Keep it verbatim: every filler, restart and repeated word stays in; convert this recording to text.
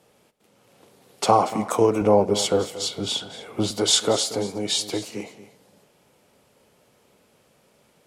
Toffee coated all the surfaces. It was disgustingly sticky.